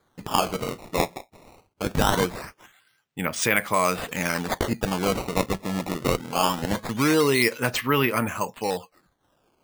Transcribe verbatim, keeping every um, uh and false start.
positive. So a God is, you know, Santa Claus and keeping the list of everything you do wrong. And it's really, that's really unhelpful